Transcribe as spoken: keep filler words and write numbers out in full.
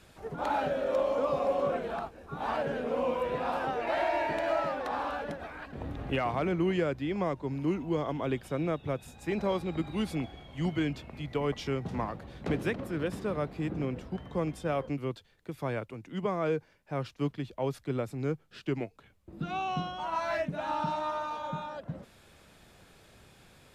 Ja, Halleluja, D-Mark um null Uhr am Alexanderplatz. Zehntausende begrüßen jubelnd die deutsche Mark. Mit sechs Silvesterraketen und Hubkonzerten wird gefeiert. Und überall herrscht wirklich ausgelassene Stimmung. So ein Tag!